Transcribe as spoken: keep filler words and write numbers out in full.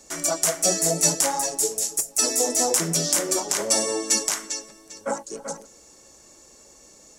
Rock it, rock it.